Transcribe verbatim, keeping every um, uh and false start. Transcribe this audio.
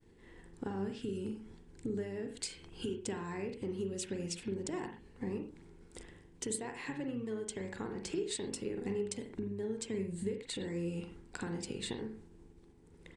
Well, he lived, he died, and he was raised from the dead, right? Does that have any military connotation to you? Any t- military victory connotation?